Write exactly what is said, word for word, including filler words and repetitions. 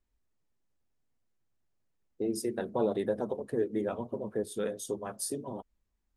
Sí, sí, tal cual. Ahorita está como que, digamos, como que su, en su máximo